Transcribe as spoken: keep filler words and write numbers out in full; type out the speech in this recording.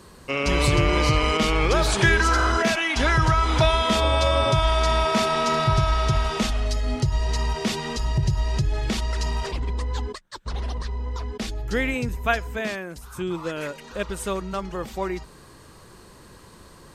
Uh, let's get ready to rumble! Greetings, fight fans, to the episode number forty.